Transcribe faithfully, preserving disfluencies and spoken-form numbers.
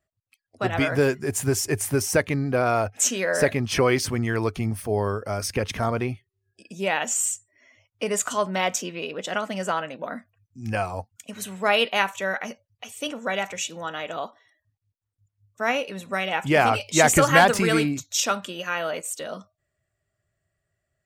whatever. The, the, it's this. It's the second uh, tier, second choice when you're looking for uh, sketch comedy. Yes, it is called Mad T V, which I don't think is on anymore. No, it was right after. I I think right after she won Idol. Right, it was right after. Yeah, I think it, yeah. She still had Mad the T V... really chunky highlights still.